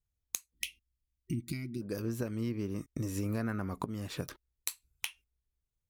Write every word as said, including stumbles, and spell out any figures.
nkaaga gabizamu ibiri nizingana na makumi ashatu.